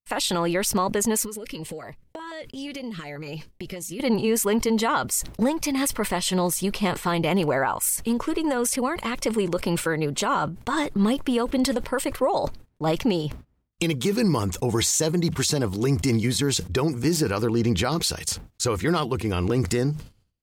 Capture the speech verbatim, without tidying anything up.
professional your small business was looking for. But you didn't hire me because you didn't use LinkedIn Jobs. LinkedIn has professionals you can't find anywhere else, including those who aren't actively looking for a new job, but might be open to the perfect role, like me. In a given month, over seventy percent of LinkedIn users don't visit other leading job sites. So if you're not looking on LinkedIn,